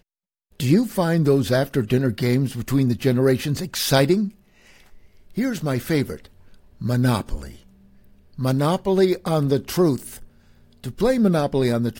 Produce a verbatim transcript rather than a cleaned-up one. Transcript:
Do you find those after-dinner games between the generations exciting? Here's my favorite, Monopoly. Monopoly on the Truth. To play Monopoly on the